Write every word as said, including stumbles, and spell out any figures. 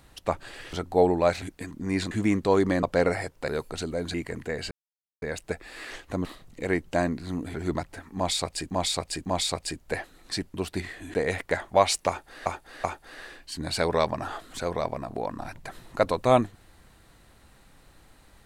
se koululais niin hyvin toimeen perhettä, jotka sieltä ensin liikenteeseen. Ja sitten tämmöiset erittäin hyvät massat, massat, massat sitten, sitten tusti ehkä vasta siinä seuraavana, seuraavana vuonna. Että katsotaan.